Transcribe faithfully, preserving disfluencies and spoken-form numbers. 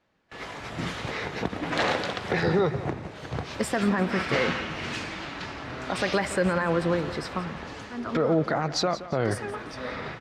It's seven pounds fifty. That's like less than an hour's wage, it's fine. But it all adds up though.